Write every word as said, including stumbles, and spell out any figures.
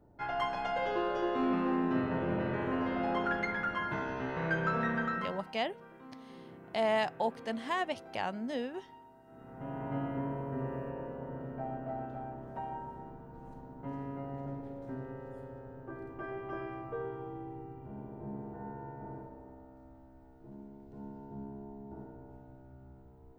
Jag åker. Eh, och den här veckan nu...